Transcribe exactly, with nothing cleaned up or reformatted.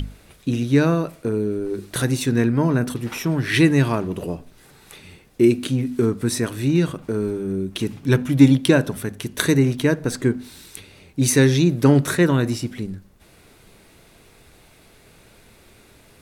il y a euh, traditionnellement l'introduction générale au droit, et qui euh, peut servir, euh, qui est la plus délicate en fait, qui est très délicate parce que il s'agit d'entrer dans la discipline.